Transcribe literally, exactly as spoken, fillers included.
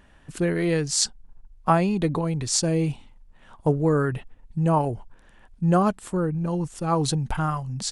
If there is, I ain't a-going to say a word. No, not for no thousand pounds.